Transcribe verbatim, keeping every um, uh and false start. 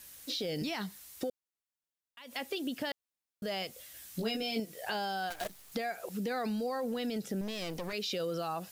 Yeah. For, I, I think because that women, uh, there there are more women to men. The ratio is off.